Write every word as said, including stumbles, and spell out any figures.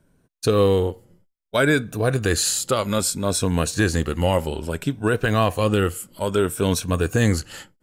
So why did why did they stop? Not not so much Disney, but Marvel. Like keep ripping off other other films from other things.